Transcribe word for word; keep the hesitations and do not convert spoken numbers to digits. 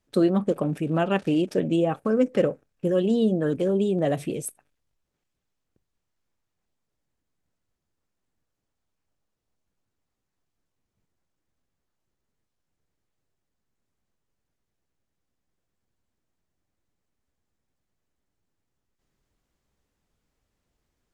tuvimos que confirmar rapidito el día jueves, pero quedó lindo, quedó linda la fiesta.